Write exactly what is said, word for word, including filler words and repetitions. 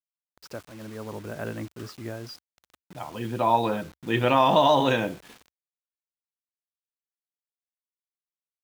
It's definitely going to be a little bit of editing for this, you guys. No, leave it all in. Leave it all in.